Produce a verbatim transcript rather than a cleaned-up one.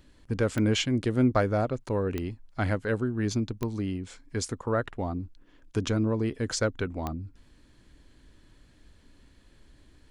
The definition given by that authority, I have every reason to believe, is the correct one, the generally accepted one.